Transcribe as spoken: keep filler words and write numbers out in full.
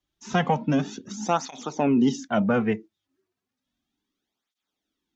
cinquante-neuf cinq cent soixante-dix à Bavay